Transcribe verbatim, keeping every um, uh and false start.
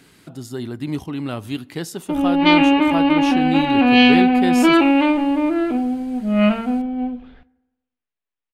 אז הילדים יכולים להעביר כסף אחד, אחד לשני, לקבל כסף.